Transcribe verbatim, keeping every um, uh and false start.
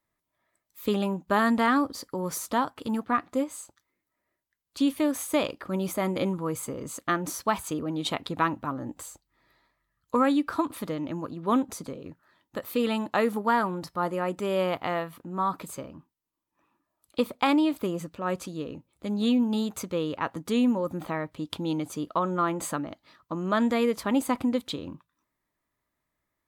Feeling burned out or stuck in your practice? Do you feel sick when you send invoices and sweaty when you check your bank balance? Or are you confident in what you want to do, but feeling overwhelmed by the idea of marketing? If any of these apply to you, then you need to be at the Do More Than Therapy Community Online Summit on Monday the twenty-second of June.